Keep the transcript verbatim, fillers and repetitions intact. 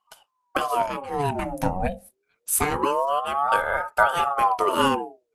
Bây giờ anh hãy làm tuổi. Sao biết em ở tỏ hình bằng tuổi em.